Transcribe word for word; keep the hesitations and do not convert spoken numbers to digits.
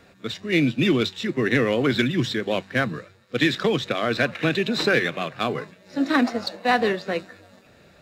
The screen's newest superhero is elusive off camera, but his co-stars had plenty to say about Howard. Sometimes his feathers, like,